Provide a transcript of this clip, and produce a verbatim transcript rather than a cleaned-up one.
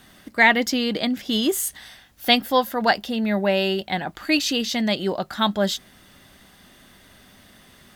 Gratitude and peace. Thankful for what came your way and appreciation that you accomplished